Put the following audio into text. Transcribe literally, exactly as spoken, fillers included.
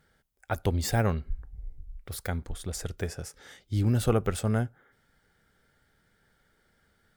atomizaron los campos, las certezas, y una sola persona